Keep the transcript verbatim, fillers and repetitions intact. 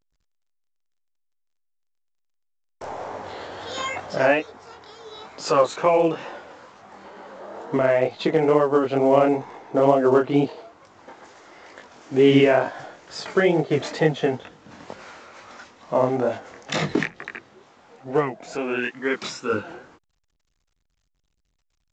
Alright, so it's called my chicken door version one, no longer working. The uh, spring keeps tension on the rope so that it grips the